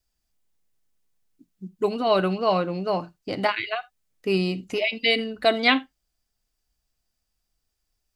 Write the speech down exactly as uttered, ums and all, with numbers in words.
Đúng rồi, đúng rồi, đúng rồi, hiện đại lắm. Thì thì anh nên cân nhắc.